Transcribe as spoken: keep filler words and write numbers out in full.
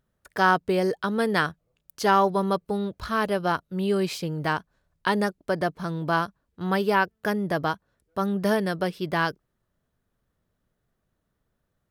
ꯀꯥꯄꯦꯜ ꯑꯃꯅ ꯆꯥꯎꯕ ꯃꯄꯨꯡ ꯐꯥꯔꯕ ꯃꯤꯑꯣꯏꯁꯤꯡꯗ ꯑꯅꯛꯄꯗ ꯐꯪꯕ ꯃꯌꯥꯛ ꯀꯟꯗꯕ ꯄꯪꯙꯅꯕ ꯍꯤꯗꯥꯛ